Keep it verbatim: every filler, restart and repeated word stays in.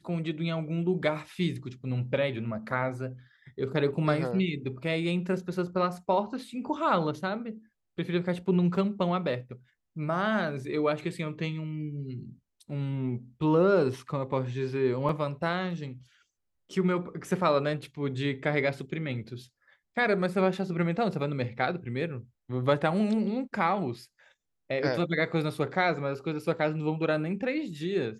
escondido em algum lugar físico, tipo num prédio, numa casa, eu ficaria com mais Aham. medo, porque aí entra as pessoas pelas portas, te encurrala, sabe? Prefiro ficar, tipo, num campão aberto. Mas eu acho que, assim, eu tenho um, um plus, como eu posso dizer, uma vantagem, que o meu, que você fala, né? Tipo, de carregar suprimentos. Cara, mas você vai achar suprimento onde? Você vai no mercado primeiro? Vai estar um, um, um caos. É, tu É. vai pegar coisa na sua casa, mas as coisas da sua casa não vão durar nem três dias.